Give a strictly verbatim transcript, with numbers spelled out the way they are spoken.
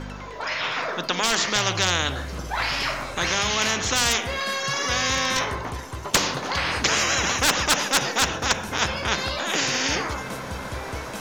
with the marshmallow gun. I got one in sight.